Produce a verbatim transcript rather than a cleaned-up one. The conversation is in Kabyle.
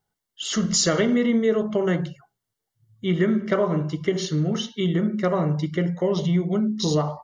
Suddseɣ imir imir uṭṭun-agi, ilem kraḍ n tikkal semmus, ilem kraḍ n tikkal kuẓ yiwen tẓa.